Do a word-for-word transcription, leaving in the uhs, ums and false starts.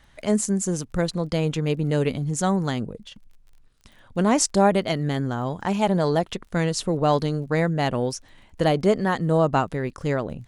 Instances of personal danger may be noted in his own language. When I started at Menlo, I had an electric furnace for welding rare metals that I did not know about very clearly.